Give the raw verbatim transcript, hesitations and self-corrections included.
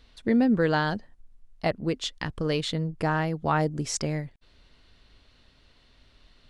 Remember, lad, at which appellation Guy widely stared.